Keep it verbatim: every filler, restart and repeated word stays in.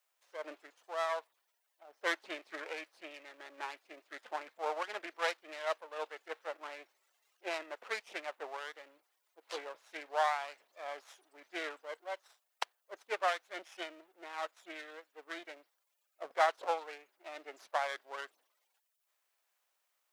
seven through twelve, uh, thirteen through eighteen, and then nineteen through twenty-four. We're going to be breaking it up a little bit differently in the preaching of the Word, and hopefully you'll see why as we do. But let's let's give our attention now to the reading of God's holy and inspired Word.